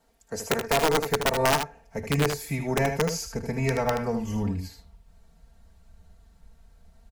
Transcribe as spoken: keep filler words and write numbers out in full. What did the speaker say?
Es tractava de fer parlar aquelles figuretes que tenia davant els ulls.